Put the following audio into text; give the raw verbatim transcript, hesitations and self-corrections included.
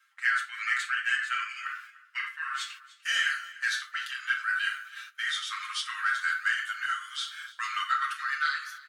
Casper, the next three days in a moment. But first, here is the Weekend in Review. These are some of the stories that made the news from November twenty-ninth.